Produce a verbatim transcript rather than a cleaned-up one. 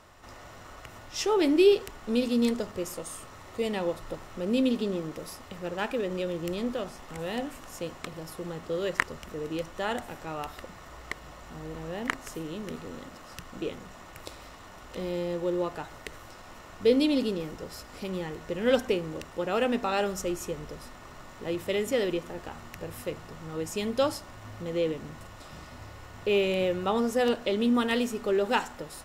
Yo vendí mil quinientos pesos. Estoy en agosto. Vendí mil quinientos. ¿Es verdad que vendió mil quinientos? A ver. Sí, es la suma de todo esto. Debería estar acá abajo. A ver, a ver. Sí, mil quinientos. Bien. Eh, vuelvo acá. Vendí mil quinientos. Genial. Pero no los tengo. Por ahora me pagaron seiscientos. La diferencia debería estar acá. Perfecto. novecientos me deben. Eh, vamos a hacer el mismo análisis con los gastos.